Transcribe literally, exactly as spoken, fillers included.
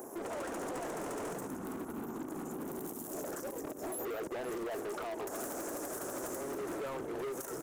The identity has been compromised. And this zone is